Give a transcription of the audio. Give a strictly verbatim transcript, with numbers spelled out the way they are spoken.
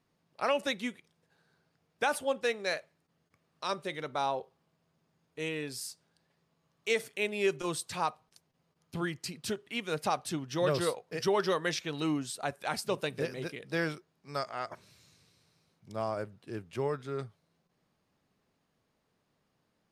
I don't think you... That's one thing that I'm thinking about is if any of those top three, te- two, even the top two, Georgia no, it, Georgia or Michigan lose, I, I still think they th- make th- it. There's no... I, no, if, if Georgia...